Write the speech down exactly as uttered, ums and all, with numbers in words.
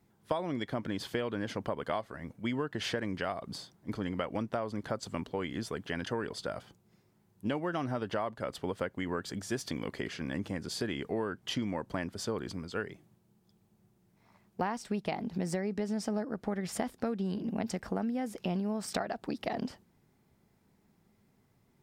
Following the company's failed initial public offering, WeWork is shedding jobs, including about one thousand cuts of employees like janitorial staff. No word on how the job cuts will affect WeWork's existing location in Kansas City or two more planned facilities in Missouri. Last weekend, Missouri Business Alert reporter Seth Bodine went to Columbia's annual Startup Weekend.